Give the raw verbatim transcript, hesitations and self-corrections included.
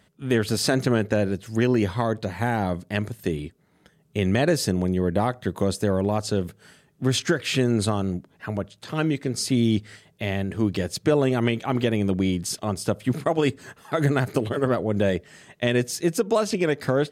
there's a sentiment that it's really hard to have empathy in medicine when you're a doctor because there are lots of restrictions on how much time you can see and who gets billing. I mean, I'm getting in the weeds on stuff you probably are going to have to learn about one day. And it's it's a blessing and a curse.